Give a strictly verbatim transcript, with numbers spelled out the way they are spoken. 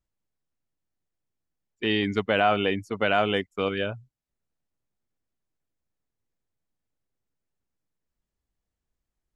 Sí, insuperable, insuperable Exodia.